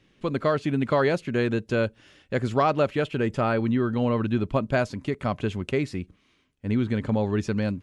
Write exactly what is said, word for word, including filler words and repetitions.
put in the car seat in the car yesterday that, uh, yeah, because Rod left yesterday, Ty, when you were going over to do the punt, pass, and kick competition with Casey, and he was going to come over, but he said, man,